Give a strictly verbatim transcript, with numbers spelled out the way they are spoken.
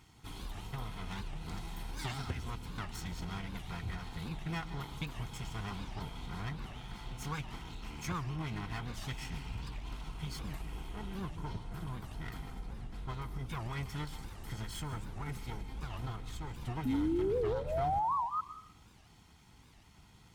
Everybody's left the duck season, I gotta get back out there. You cannot think what teeth are having close, alright? It's like John Wayne not having fiction. Peacemaker. Oh, real cool. I don't really care. Well, I bring John Wayne to this because I saw his wife the other, oh no, I saw his daughter the other day on the dog show.